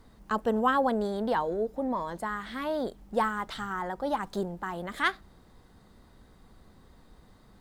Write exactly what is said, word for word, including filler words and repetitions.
เอาเป็นว่าวันนี้เดี๋ยวคุณหมอจะให้ยาทานแล้วก็ยากินไปนะคะ